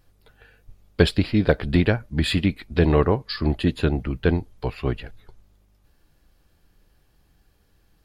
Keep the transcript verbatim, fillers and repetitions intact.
Pestizidak dira bizirik den oro suntsitzen duten pozoiak.